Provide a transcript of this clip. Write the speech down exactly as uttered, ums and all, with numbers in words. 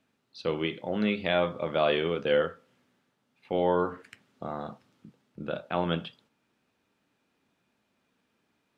So we only have a value there for uh, the element